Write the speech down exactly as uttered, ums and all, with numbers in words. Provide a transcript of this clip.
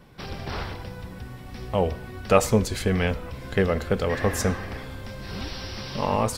Oh, das lohnt sich viel mehr. Okay, war ein Crit, aber trotzdem. Oh, es